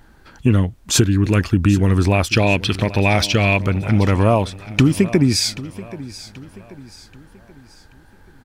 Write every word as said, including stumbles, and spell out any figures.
you know, City would likely be one of his last jobs, if not the last job, and, and whatever else. Do we think that he's...